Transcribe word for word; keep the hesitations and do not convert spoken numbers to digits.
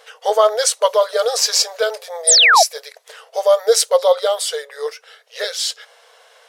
Hovannes Badalyan'ın sesinden dinleyelim istedik. Hovannes Badalyan söylüyor. Yes.